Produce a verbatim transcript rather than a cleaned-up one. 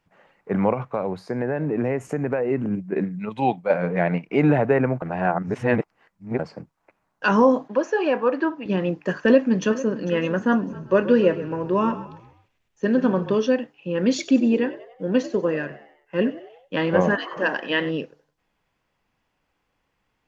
المراهقه او السن ده اللي هي السن بقى ايه ال- النضوج بقى، يعني ايه الهدايا اللي ممكن عند سن مثلا؟ اهو بص، هي برضو يعني بتختلف من شخص، يعني مثلا برضو هي الموضوع سن تمنتاشر هي مش كبيرة ومش صغيرة. حلو. يعني مثلا اه. انت يعني